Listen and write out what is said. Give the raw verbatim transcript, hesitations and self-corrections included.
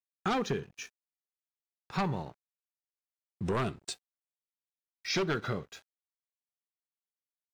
outage, pummel, brunt, sugarcoat.